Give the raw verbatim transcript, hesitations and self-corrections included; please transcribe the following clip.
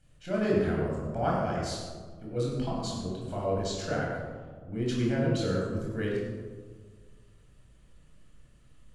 Shut in, however, by ice, it was impossible to follow his track, which we had observed with great